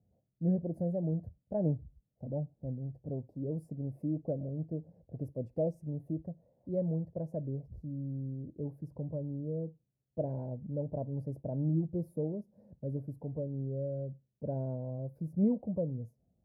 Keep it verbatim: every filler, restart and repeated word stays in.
Mil reproduções é muito pra mim, tá bom? É muito para o que eu significo, é muito para o que esse podcast significa, e é muito para saber que eu fiz companhia para, não para, não sei se para mil pessoas, mas eu fiz companhia para, fiz mil companhias,